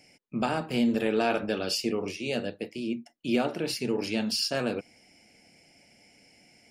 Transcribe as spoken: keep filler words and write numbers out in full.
Va aprendre l'art de la cirurgia de petit i altres cirurgians cèlebres.